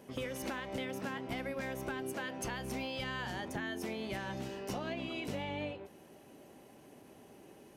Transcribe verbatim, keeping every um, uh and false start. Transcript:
Here a spot, there a spot, everywhere a spot, spot, Tazria, Tazria, oy vey.